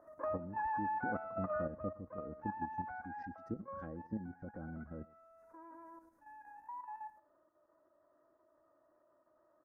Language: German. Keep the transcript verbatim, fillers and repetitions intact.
Comic dürfte aufgrund dreifacher Veröffentlichungsgeschichte Reise in die Vergangenheit.